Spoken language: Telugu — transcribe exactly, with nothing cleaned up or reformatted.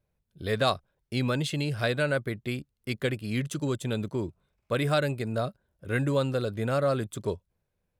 లేదా ఈ మనిషిని హైరానా పెట్టి ఇక్కడికి ఈడ్చుకు వచ్చినందుకు పరిహారం కింద రెండు వందల దినారాలిచ్చుకో.